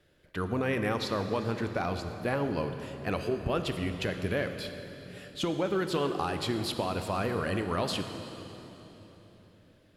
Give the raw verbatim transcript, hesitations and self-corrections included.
when I announced our one hundred thousandth download, and a whole bunch of you checked it out. So whether it's on iTunes, Spotify, or anywhere else you